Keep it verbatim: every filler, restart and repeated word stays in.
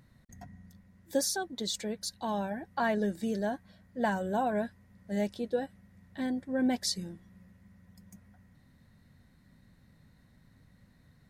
The sub-districts are Ilo Vila, Lau Lara, Requidor and Remexio.